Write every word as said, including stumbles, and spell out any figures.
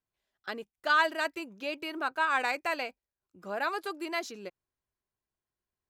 आनी काल रातीं गेटीर म्हाका आडायताले, घरा वचूंक दिनाशिल्ले.